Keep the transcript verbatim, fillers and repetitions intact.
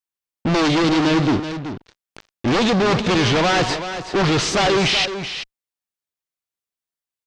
но ее не найдут. Люди будут переживать ужасающие